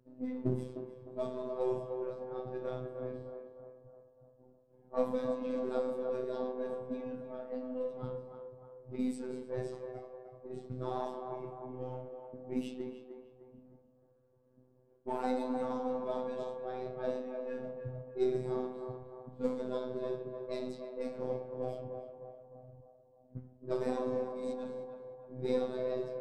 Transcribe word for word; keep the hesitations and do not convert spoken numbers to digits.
Auch wenn sich im Laufe der Jahre viel verändert hat, dieses Fest ist nach wie vor wichtig. Vor einigen Jahren gab es zwei alte Ehepaare, sogenannte Entdeckerwochen. Da werden dieses Werte